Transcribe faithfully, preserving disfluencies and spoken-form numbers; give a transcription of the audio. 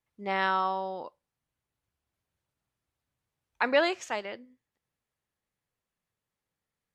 Now, I'm really excited.